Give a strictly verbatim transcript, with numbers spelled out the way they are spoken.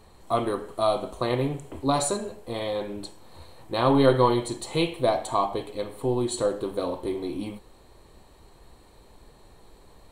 under uh, the planning lesson, and now we are going to take that topic and fully start developing the